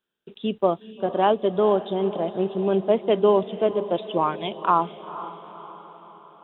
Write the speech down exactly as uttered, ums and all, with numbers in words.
echipă către alte două centre, însumând peste două sute de persoane, a